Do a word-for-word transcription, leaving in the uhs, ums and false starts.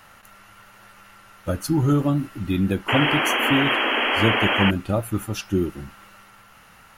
Bei Zuhörern, denen der Kontext fehlt, sorgt der Kommentar für Verstörung.